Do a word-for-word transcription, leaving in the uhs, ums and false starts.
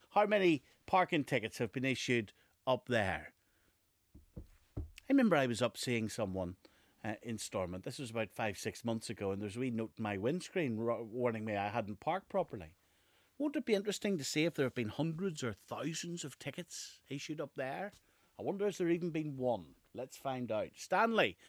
how many parking tickets have been issued up there? I remember I was up seeing someone uh, in Stormont. This was about five, six months ago, and there's a wee note in my windscreen warning me I hadn't parked properly. Won't it be interesting to see if there have been hundreds or thousands of tickets issued up there? I wonder if there even been one. Let's find out. Stanley